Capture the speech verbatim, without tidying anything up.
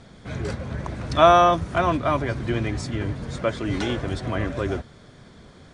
Uh, I don't. I don't think I have to do anything, you know, special, unique. I just come out here and play good.